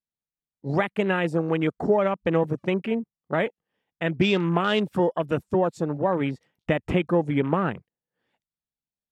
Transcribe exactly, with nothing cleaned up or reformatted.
recognizing when you're caught up in overthinking, right? And being mindful of the thoughts and worries that take over your mind.